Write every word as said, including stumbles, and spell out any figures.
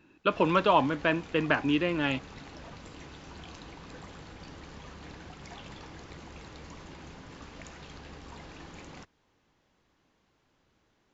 แล้วผลมันจะออกมันเป็นเป็นแบบนี้ได้ไง